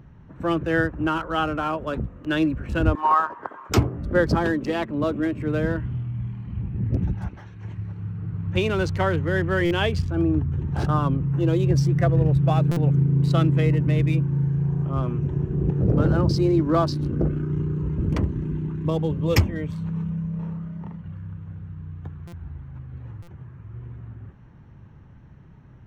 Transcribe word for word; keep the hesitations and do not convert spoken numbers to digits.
front there, not rotted out like ninety percent of them are. Spare tire and jack and lug wrench are there. Paint on this car is very, very nice. I mean, um, you know, you can see a couple little spots, a little sun faded maybe. Um, but I don't see any rust, bubbles, blisters.